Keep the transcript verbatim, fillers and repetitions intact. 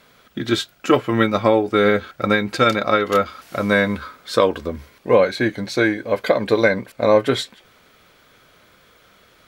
You just drop them in the hole there and then turn it over and then solder them. Right, so you can see I've cut them to length and I've just